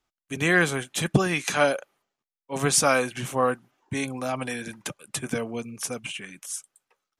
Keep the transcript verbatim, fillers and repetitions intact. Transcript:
Veneers are typically cut oversized before being laminated to their wooden substrates.